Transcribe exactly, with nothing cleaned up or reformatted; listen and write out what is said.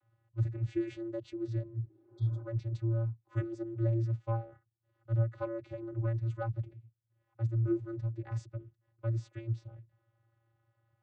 With the confusion that she was in, Dita went into a crimson blaze of fire, and her color came and went as rapidly as the movement of the aspen by the streamside.